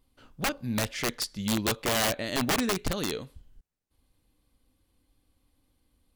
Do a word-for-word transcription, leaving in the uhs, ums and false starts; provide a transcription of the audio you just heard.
What metrics do you look at, and what do they tell you?